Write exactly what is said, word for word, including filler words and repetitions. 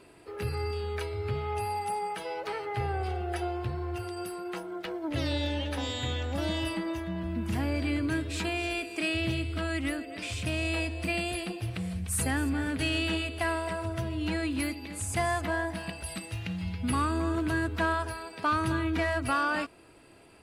समवेतायुयुत्सव मामका पाण्डवा